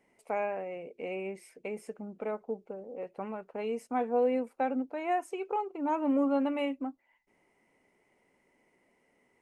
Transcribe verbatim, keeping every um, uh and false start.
Está, é, é, isso, é isso que me preocupa. Então, para isso, mais valia eu votar no P S e pronto, e nada muda na mesma.